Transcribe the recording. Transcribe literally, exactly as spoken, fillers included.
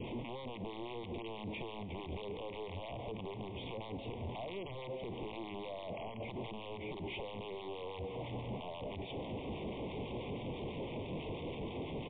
One of the real game changers that ever happened in Wisconsin. I would hope that the uh, entrepreneurship center will uh, expand.